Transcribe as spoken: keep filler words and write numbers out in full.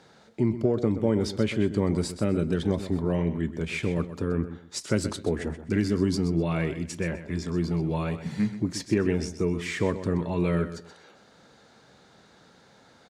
Important point, especially to understand that there's nothing wrong with the short-term stress exposure. There is a reason why it's there. There is a reason why mm-hmm. we experience those short-term alert